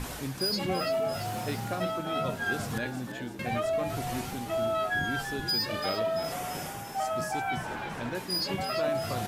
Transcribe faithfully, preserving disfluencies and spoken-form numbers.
In terms of a company of this magnitude and its contribution to research and development, specifically, and that includes client funding,